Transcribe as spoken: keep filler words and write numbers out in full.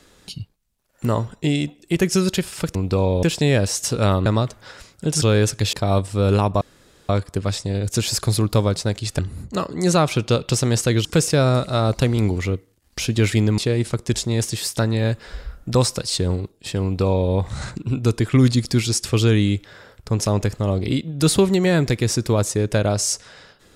No i, i tak zazwyczaj faktycznie do... faktycznie jest um, temat, ale to, że jest jakaś taka w labach, gdy właśnie chcesz się skonsultować na jakiś temat. No nie zawsze, czasem jest tak, że kwestia uh, timingu, że przyjdziesz w innym momencie i faktycznie jesteś w stanie dostać się, się do, do tych ludzi, którzy stworzyli tą całą technologię. I dosłownie miałem takie sytuacje teraz,